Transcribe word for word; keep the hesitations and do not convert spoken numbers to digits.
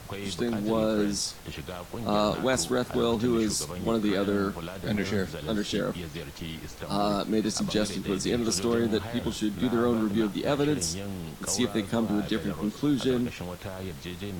Interesting was uh, Wes Rethwell, who was one of the other undersheriff, undersheriff uh, made a suggestion towards the end of the story that people should do their own review of the evidence and see if they come to a different conclusion.